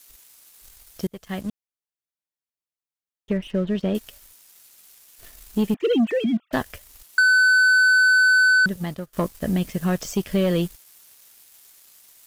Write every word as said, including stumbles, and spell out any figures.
Did the tightening your shoulders ache? Leaving you stuck? Of mental fog that makes it hard to see clearly.